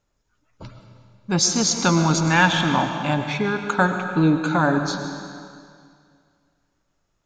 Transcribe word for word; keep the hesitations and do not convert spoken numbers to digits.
The system was national and pure carte bleu cards.